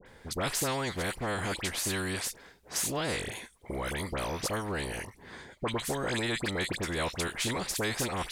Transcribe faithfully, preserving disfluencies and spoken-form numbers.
best-selling vampire hunter series, slay. Wedding bells are ringing. But before Anita can make it to the altar, she must face an obstacle.